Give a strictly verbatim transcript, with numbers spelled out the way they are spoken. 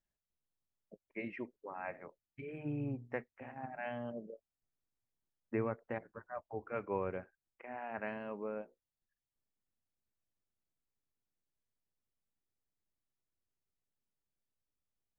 Queijo coalho. Eita, caramba. Deu até água na boca agora. Caramba.